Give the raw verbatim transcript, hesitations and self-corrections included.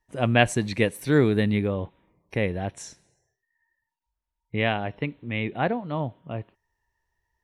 a message gets through, then you go, okay, that's, yeah, I think maybe, I don't know. I